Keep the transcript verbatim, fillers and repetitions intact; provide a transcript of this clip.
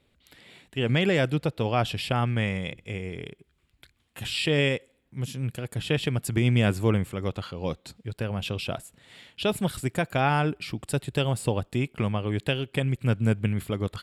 תראה, מילא יהדות התורה, ששם אה, אה, קשה, מה שנקרא קשה שמצביעים יעזבו למפלגות אחרות, יותר מאשר ש"ס. ש"ס מחזיקה קהל שהוא קצת יותר מסורתי, כלומר הוא יותר כן מתנדנד בין מפלגות